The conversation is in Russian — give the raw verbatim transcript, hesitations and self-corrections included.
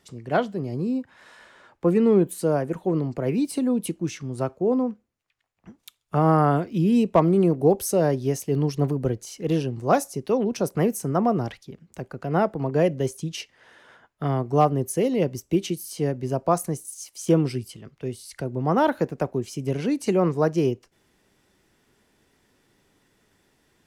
граждане, они повинуются верховному правителю, текущему закону. И, по мнению Гоббса, если нужно выбрать режим власти, то лучше остановиться на монархии, так как она помогает достичь главной цели – обеспечить безопасность всем жителям. То есть, как бы монарх – это такой вседержитель, он владеет